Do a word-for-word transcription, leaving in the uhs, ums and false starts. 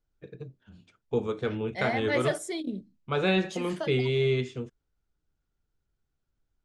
O povo aqui é muito É, mas carnívoro. assim, Mas aí a gente te come um fa- peixe, um